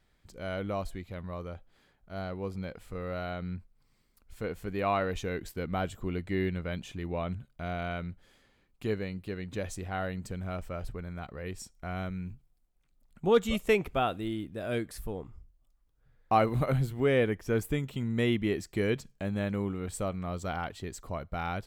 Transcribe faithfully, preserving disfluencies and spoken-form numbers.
uh, last weekend rather, uh, wasn't it, for um, for for the Irish Oaks that Magical Lagoon eventually won, um, giving giving Jessie Harrington her first win in that race. Um, what do you think about the, the Oaks form? I, I was weird because I was thinking maybe it's good, and then all of a sudden I was like, actually, it's quite bad.